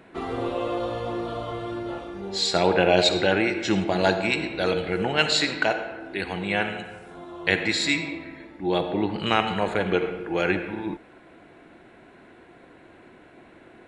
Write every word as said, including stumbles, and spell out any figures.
Saudara-saudari, jumpa lagi dalam renungan singkat Dehonian edisi dua puluh enam November dua ribu dua puluh.